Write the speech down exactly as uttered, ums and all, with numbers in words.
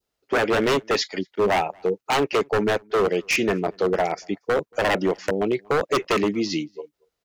notoriamente scritturato anche come attore cinematografico, radiofonico e televisivo.